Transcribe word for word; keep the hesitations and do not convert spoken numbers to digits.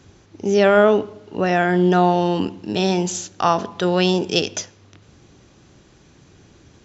There were no means of doing it.